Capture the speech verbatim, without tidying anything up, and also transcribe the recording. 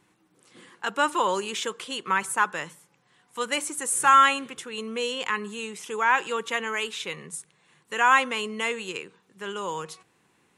Above all, you shall keep my Sabbath, for this is a sign between me and you throughout your generations, that I may know you, the Lord.